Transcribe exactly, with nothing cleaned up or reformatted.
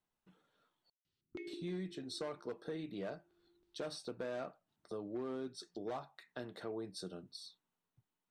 Huge encyclopedia just about the words luck and coincidence.